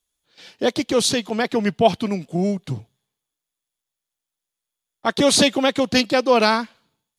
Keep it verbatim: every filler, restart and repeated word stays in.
É aqui que eu sei como é que eu me porto num culto. Aqui eu sei como é que eu tenho que adorar.